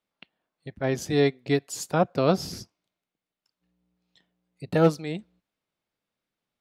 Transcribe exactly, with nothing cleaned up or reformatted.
If I see a get status, it tells me